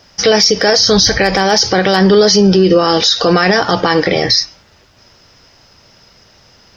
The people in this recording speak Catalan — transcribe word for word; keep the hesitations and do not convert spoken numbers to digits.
Les clàssiques són secretades per glàndules individuals, com ara el pàncrees.